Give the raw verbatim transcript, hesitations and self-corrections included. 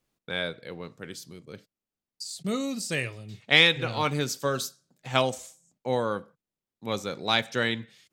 That it went pretty smoothly. Smooth sailing. And yeah. on his first health or was it life drain,